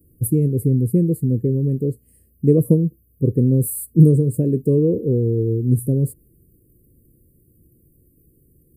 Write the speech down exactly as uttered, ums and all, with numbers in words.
haciendo, haciendo, haciendo, sino que hay momentos de bajón porque nos, no nos sale todo o necesitamos